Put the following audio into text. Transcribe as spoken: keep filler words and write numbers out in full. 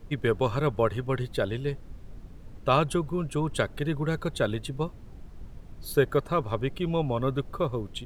ଇ ବ୍ୟବହାର ବଢ଼ି ବଢ଼ି ଚାଲିଲେ, ତା' ଯୋଗୁଁ ଯୋଉ ଚାକିରିଗୁଡ଼ାକ ଚାଲିଯିବ, ସେ କଥା ଭାବିକି ମୋ' ମନଦୁଃଖ ହଉଚି ।